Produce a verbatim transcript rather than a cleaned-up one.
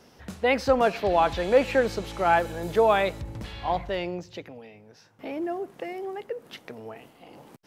Thanks so much for watching. Make sure to subscribe and enjoy all things chicken wings. Ain't no thing like a chicken wing.